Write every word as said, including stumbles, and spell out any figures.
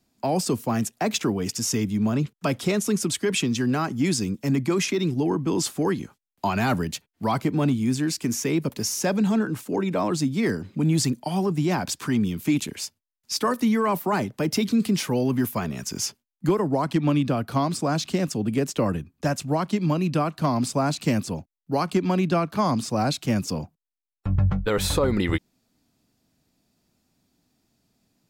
also finds extra ways to save you money by canceling subscriptions you're not using and negotiating lower bills for you. On average, Rocket Money users can save up to seven hundred forty dollars a year when using all of the app's premium features. Start the year off right by taking control of your finances. Go to rocketmoney.com slash cancel to get started. That's rocketmoney.com slash cancel. rocketmoney.com slash cancel. There are so many... Re-